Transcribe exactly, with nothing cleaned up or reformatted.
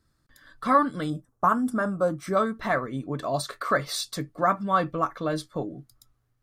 Currently, band member Joe Perry would ask Chris to grab my black Les Paul.